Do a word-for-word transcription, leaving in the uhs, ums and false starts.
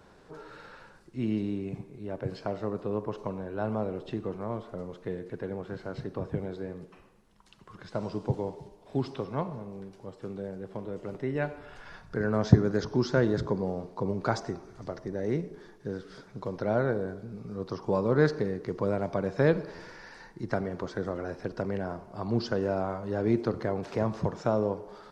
Y, y a pensar sobre todo pues con el alma de los chicos, ¿no? Sabemos que, que tenemos esas situaciones de pues que estamos un poco justos, ¿no? En cuestión de, de fondo de plantilla, pero no sirve de excusa y es como, como un casting. A partir de ahí es encontrar eh, otros jugadores que, que puedan aparecer y también pues eso, agradecer también a, a Musa y a, y a Víctor que aunque han forzado